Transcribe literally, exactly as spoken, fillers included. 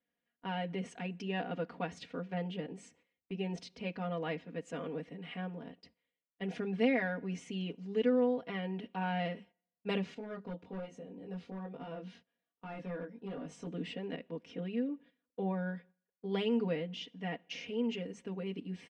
uh, this idea of a quest for vengeance begins to take on a life of its own within Hamlet. And from there, we see literal and uh, metaphorical poison in the form of either, you know, a solution that will kill you, or language that changes the way that you